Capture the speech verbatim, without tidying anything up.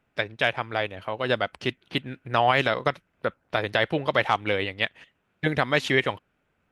ตัดสินใจทำอะไรเนี่ยเขาก็จะแบบคิดคิดน้อยแล้วก็แบบตัดสินใจพุ่งเข้าไปทำเลยอย่างเงี้ยซึ่งทำให้ชีวิตของ